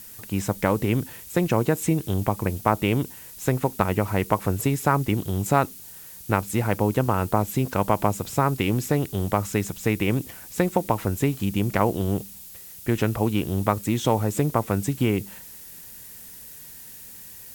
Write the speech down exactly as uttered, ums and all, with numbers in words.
二十九點，升咗一千五百零八點，升幅大約係百分之三點五七。納指係報一萬八千九百八十三點，升五百四十四點，升幅百分之二點九五。標準普爾五百指數係升百分之二。